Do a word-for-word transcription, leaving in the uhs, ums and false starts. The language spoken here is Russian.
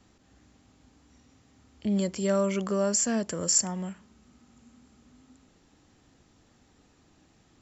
нет я уже голоса этого summer